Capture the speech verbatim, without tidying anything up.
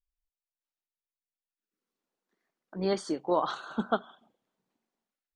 你也洗过